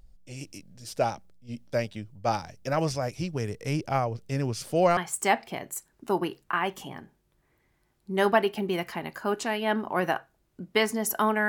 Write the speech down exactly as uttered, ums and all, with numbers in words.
he, he, stop. You, thank you. Bye. And I was like, he waited eight hours and it was four hours. My stepkids the way I can. Nobody can be the kind of coach I am or the business owner